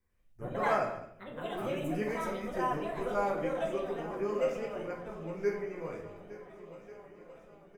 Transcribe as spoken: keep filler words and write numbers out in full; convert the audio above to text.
ধন্যবাদ। আমি বুঝে গেছি যে যোগ্যতা ব্যক্তিগত মূল্যেও আছে, একটা মূল্যের বিনিময়ে।